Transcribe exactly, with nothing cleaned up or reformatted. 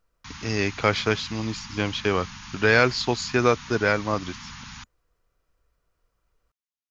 Ee, karşılaştırmanı isteyeceğim şey var. Real Sociedad'la Real Madrid.